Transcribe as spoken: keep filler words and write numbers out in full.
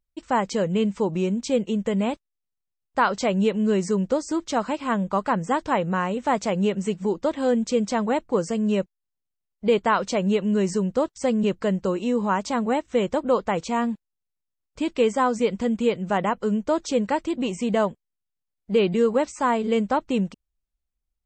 và trở nên phổ biến trên Internet. Tạo trải nghiệm người dùng tốt giúp cho khách hàng có cảm giác thoải mái và trải nghiệm dịch vụ tốt hơn trên trang web của doanh nghiệp. Để tạo trải nghiệm người dùng tốt, doanh nghiệp cần tối ưu hóa trang web về tốc độ tải trang, thiết kế giao diện thân thiện và đáp ứng tốt trên các thiết bị di động. Để đưa website lên top tìm kiếm